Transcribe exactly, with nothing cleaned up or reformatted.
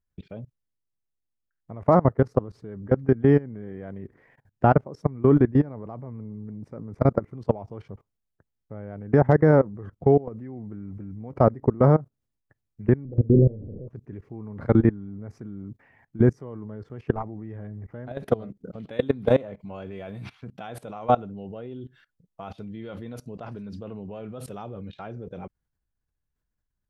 فاهم؟ انا فاهمك يا اسطى، بس بجد ليه إن- يعني انت عارف اصلا لول دي انا بلعبها من من س- من سنه ألفين وسبعتاشر. فيعني ليه حاجه بالقوه دي وبالمتعه دي كلها؟ ليه نبهدلها ونحطها في التليفون ونخلي الناس اللي يسوى واللي ما يسواش يلعبوا بيها، يعني فاهم؟ عارف، طب انت انت ايه اللي مضايقك؟ ما هو ليه؟ يعني انت عايز تلعبها على الموبايل عشان بيبقى في ناس متاح بالنسبه له الموبايل، بس العبها، مش عايز ما تلعبها.